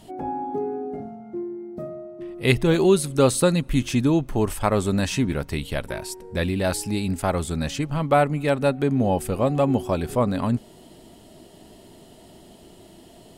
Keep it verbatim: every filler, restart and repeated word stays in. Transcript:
اهدای عضو داستان پیچیده و پرفراز و نشیبی را طی کرده است. دلیل اصلی این فراز و نشیب هم برمیگردد به موافقان و مخالفان آن